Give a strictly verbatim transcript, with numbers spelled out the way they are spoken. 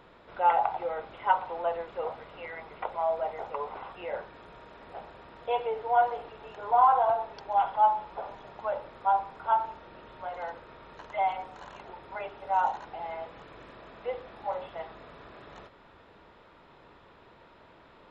got your capital letters over here and your small letters over here. If it's one that you need a lot of, you want lots of room to put lots of copies of each letter, then you break it up, and this portion